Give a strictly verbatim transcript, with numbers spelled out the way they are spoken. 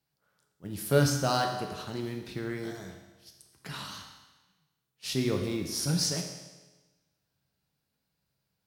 When you first start, you get the honeymoon period. God, she or he is so sexy.